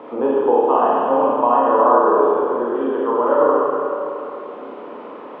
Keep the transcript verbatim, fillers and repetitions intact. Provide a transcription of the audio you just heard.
municipal time. No one's buying your art or listening to your music or whatever.